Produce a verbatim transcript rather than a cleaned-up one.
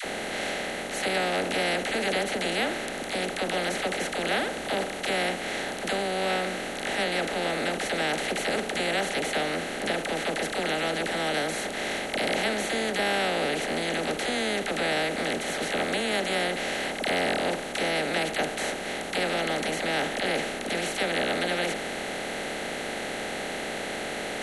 Så jag pluggade till det. Jag gick på Bollnäs folkhögskola och då höll jag på med också med att fixa upp deras liksom, där på folkhögskolan, radiokanalens eh, hemsida och liksom, ny logotyp och började med lite sociala medier eh, och eh, märkte att det var någonting som jag, eller det visste jag väl redan, men det var liksom